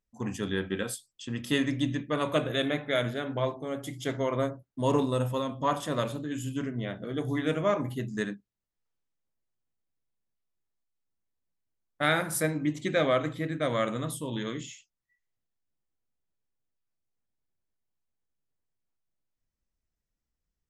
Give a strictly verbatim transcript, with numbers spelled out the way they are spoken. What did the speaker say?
kurcalıyor biraz. Şimdi kedi gidip ben o kadar emek vereceğim. Balkona çıkacak, orada marulları falan parçalarsa da üzülürüm yani. Öyle huyları var mı kedilerin? Ha, sen bitki de vardı, kedi de vardı. Nasıl oluyor o iş?